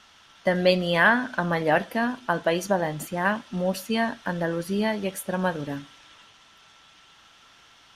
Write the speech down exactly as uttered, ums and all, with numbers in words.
També n'hi ha a Mallorca, el País Valencià, Múrcia, Andalusia i Extremadura.